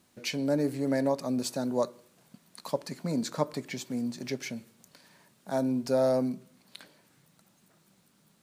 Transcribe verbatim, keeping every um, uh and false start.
Many of you may not understand what Coptic means. Coptic just means Egyptian. And um,